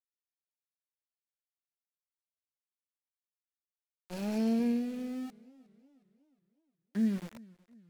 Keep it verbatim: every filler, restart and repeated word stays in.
へえ。うん。